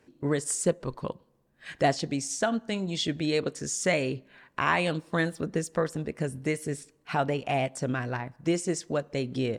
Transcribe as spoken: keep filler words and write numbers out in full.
reciprocal. That should be something you should be able to say, I am friends with this person because this is how they add to my life. This is what they give.